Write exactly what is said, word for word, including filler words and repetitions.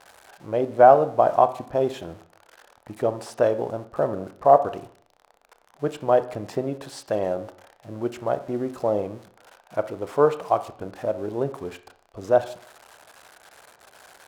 made valid by occupation, becomes stable and permanent property, which might continue to stand and which might be reclaimed after the first occupant had relinquished possession.